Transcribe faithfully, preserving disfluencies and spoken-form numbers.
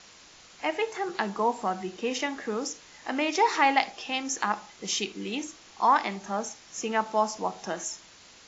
Every time I go for a vacation cruise, a major highlight comes up the ship leaves or enters Singapore's waters.